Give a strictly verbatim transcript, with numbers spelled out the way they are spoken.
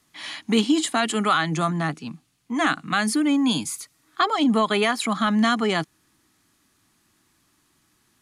به هیچ وجه اون رو انجام ندیم. نه، منظور این نیست. اما این واقعیت رو هم نباید